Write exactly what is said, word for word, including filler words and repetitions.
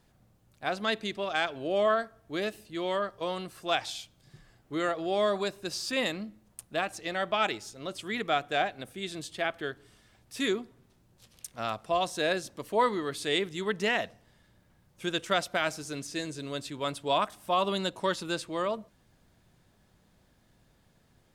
As my people, at war with your own flesh. We are at war with the sin that's in our bodies. And let's read about that in Ephesians chapter two. Uh, Paul says, before we were saved, you were dead through the trespasses and sins in which you once walked, following the course of this world,